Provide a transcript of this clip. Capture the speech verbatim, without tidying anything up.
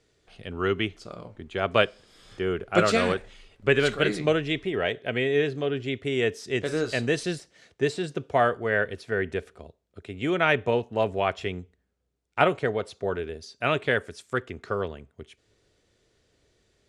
and Ruby. So good job, but dude, I but don't yeah, know what. But it's but it's MotoGP, right? I mean, it is MotoGP. It's it's it is. and this is this is the part where it's very difficult. Okay, you and I both love watching. I don't care what sport it is. I don't care if it's freaking curling, which